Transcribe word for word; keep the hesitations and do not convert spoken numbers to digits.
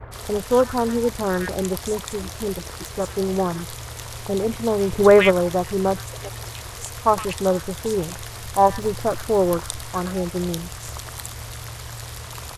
In a short time he returned, and dismissed his attendants, excepting one, and intimating to Waverley that he must take cautious mode of proceeding, all to be kept forward on hands and knees.